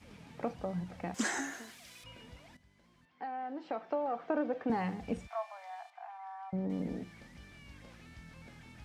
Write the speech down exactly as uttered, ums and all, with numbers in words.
Просто гидке. Е, ну що, хто, хто ризикне і спробує? Е,